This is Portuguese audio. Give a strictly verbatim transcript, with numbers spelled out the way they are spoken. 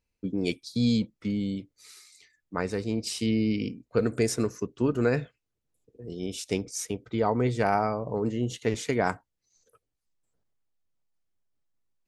em equipe, mas a gente, quando pensa no futuro, né, a gente tem que sempre almejar onde a gente quer chegar.